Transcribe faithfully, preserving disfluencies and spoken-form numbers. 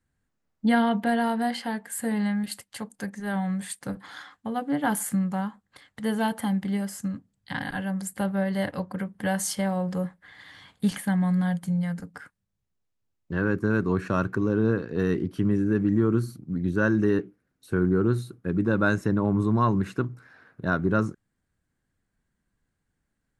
Ya beraber şarkı söylemiştik. Çok da güzel olmuştu. Olabilir aslında. Bir de zaten biliyorsun yani aramızda böyle o grup biraz şey oldu. İlk zamanlar dinliyorduk. Evet, evet, o şarkıları e, ikimiz de biliyoruz. Güzel de söylüyoruz. E, bir de ben seni omzuma almıştım. Ya biraz